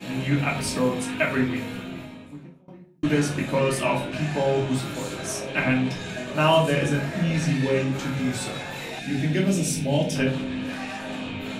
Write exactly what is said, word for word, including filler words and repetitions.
new episodes every week. We can only do this because of people who support us, and now there is an easy way to do so. You can give us a small tip